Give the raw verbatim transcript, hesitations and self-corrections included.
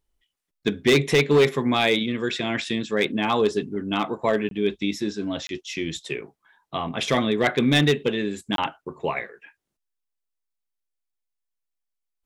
The big takeaway for my university honor students right now is that you're not required to do a thesis unless you choose to. Um, I strongly recommend it, but it is not required.